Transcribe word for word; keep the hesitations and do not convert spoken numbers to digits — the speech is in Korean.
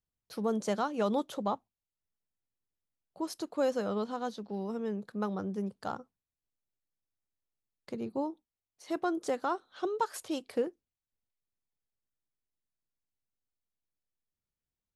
두 번째가 연어초밥. 코스트코에서 연어 사가지고 하면 금방 만드니까. 그리고 세 번째가 함박 스테이크.